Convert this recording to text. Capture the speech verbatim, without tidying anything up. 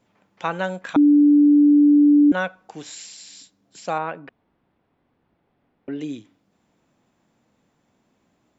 Panangkakusagali